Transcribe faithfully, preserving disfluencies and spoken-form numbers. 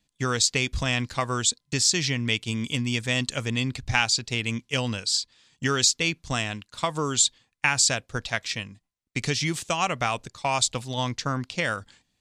Your estate plan covers decision-making in the event of an incapacitating illness. Your estate plan covers asset protection because you've thought about the cost of long-term care.